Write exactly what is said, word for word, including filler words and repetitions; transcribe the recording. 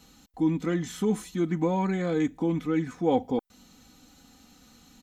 Contra il soffio di Borea e contra il fuoco.